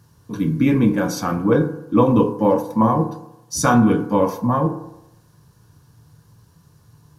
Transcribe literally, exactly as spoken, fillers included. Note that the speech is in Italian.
Birmingham Sandwell, London Portsmouth, Sandwell Portsmouth,